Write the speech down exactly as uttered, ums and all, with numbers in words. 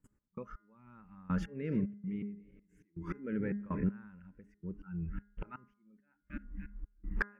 ก็คือว่าช่วงนี้มันมีสิวขึ้นบริเวณกรอบหน้านะครับเป็นสิวอุดตันแล้วบางทีมันก็กลาย